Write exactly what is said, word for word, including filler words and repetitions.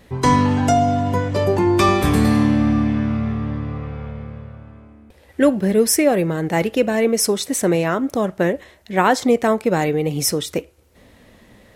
लोग भरोसे और ईमानदारी के बारे में सोचते समय आमतौर पर राजनेताओं के बारे में नहीं सोचते।